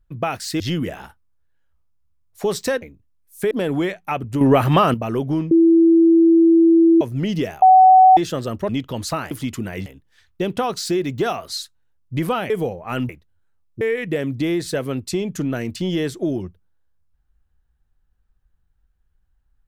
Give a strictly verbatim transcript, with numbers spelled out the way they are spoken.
back say Nigeria. For statement, statement where Abdulrahman Balogun of media relations and need come safely to Nigeria. Them talks say the girls divine favor and where them day seventeen to nineteen years old